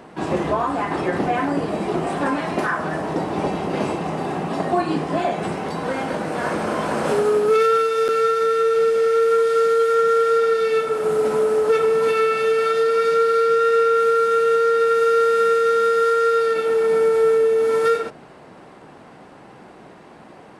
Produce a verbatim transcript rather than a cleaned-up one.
Long after your family needs permanent power. For you kids, live in the